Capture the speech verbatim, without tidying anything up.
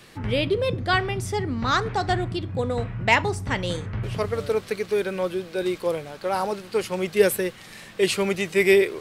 Readymade গার্মেন্টসের মান তদারকির কোনো ব্যবস্থা নেই। সরকারের তরফ থেকে তো এটা নজরদারি করে না, কারণ আমাদের তো সমিতি আছে, এই সমিতি থেকে